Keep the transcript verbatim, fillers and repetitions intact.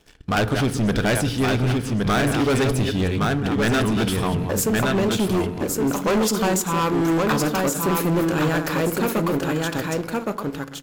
Malkultur mit dreißigjährigen, mal mit über sechzigjährigen, mal mit Männern und mit Frauen. Es sind auch Menschen, die einen Freundeskreis haben, aber trotzdem findet da ja kein Körperkontakt statt.